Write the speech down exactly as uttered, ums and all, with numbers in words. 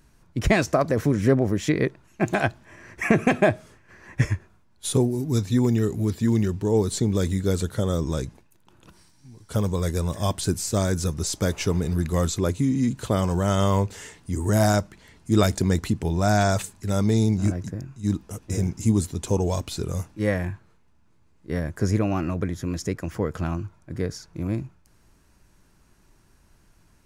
You can't stop that fool to dribble for shit. So with you and your with you and your bro, it seems like you guys are kind of like, kind of like on the opposite sides of the spectrum in regards to like you, you clown around, you rap, you like to make people laugh. You know what I mean? You, I like that. You and he was the total opposite, huh? Yeah, yeah, because he don't want nobody to mistake him for a clown. I guess you know what I mean.